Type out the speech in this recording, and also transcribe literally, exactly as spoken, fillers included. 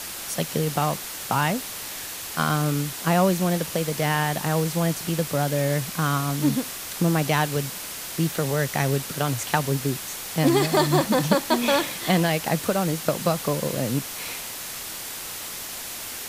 It's like about five. Um, I always wanted to play the dad. I always wanted to be the brother. Um, when my dad would leave for work, I would put on his cowboy boots. And, um, and like, I put on his belt buckle. And